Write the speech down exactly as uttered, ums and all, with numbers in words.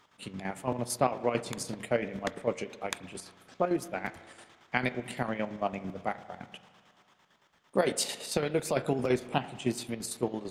Okay, now if I want to start writing some code in my project, I can just close that and it will carry on running in the background. Great, so it looks like all those packages have installed